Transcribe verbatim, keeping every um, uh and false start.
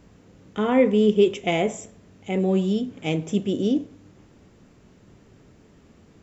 R V H S M O E and T P E